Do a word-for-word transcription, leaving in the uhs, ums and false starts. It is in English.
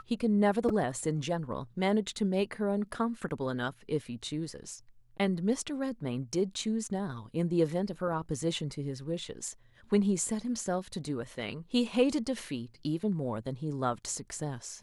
he can nevertheless, in general, manage to make her uncomfortable enough if he chooses. And Mister Redmayne did choose now, in the event of her opposition to his wishes. When he set himself to do a thing, he hated defeat even more than he loved success.